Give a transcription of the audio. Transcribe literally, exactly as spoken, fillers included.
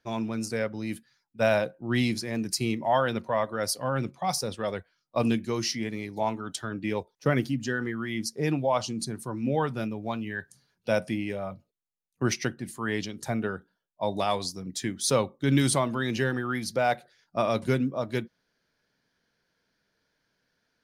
on Wednesday, I believe, that Reeves and the team are in the progress, are in the process rather, of negotiating a longer-term deal, trying to keep Jeremy Reeves in Washington for more than the one year that the uh, restricted free agent tender allows them to. So good news on bringing Jeremy Reeves back. Uh, a good, a good.